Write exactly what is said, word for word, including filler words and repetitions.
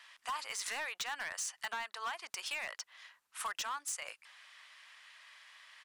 That is very generous, and I am delighted to hear it. For John's sake.